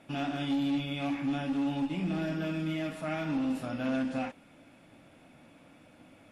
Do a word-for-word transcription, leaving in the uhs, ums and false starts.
أن يحمدوا بما لم يفعلوا فلا تحمدوا